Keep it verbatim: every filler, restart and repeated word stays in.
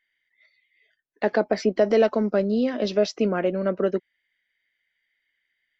La capacitat de la companyia es va estimar en una producció anual de cinc milions de discos.